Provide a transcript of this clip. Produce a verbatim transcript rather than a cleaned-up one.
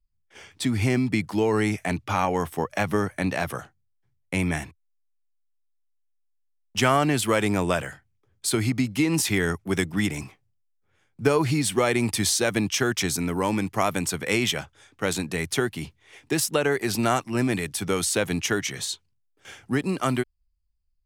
To him be glory and power forever and ever. Amen. John is writing a letter, so he begins here with a greeting. Though he's writing to seven churches in the Roman province of Asia, present-day Turkey, this letter is not limited to those seven churches. Written under